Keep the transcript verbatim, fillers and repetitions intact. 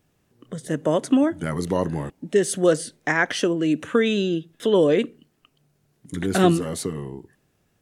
Was that Baltimore? That was Baltimore. This was actually pre-Floyd. This um, was also